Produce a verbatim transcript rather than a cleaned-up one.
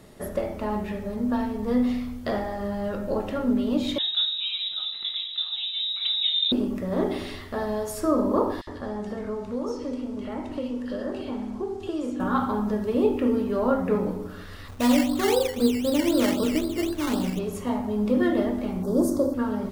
that are driven by the uh, automation vehicle. Uh, so uh, the robot within that vehicle can cook pizza on the way to your door. Likewise, different robotic technologies have been developed, and these technologies